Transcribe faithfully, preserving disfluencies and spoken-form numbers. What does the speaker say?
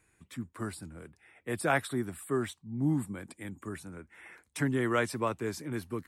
to personhood. It's actually the first movement in personhood. Tournier writes about this in his book,